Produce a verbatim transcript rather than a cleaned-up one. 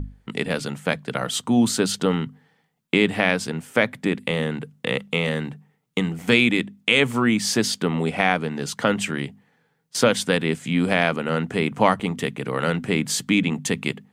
It has infected our school system. It has infected and and invaded every system we have in this country, such that if you have an unpaid parking ticket or an unpaid speeding ticket,